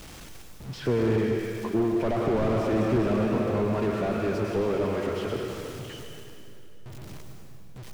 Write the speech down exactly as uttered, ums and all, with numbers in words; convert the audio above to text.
Sí, para jugar así, inclinando el control Mario Kart y eso todo era muy fácil.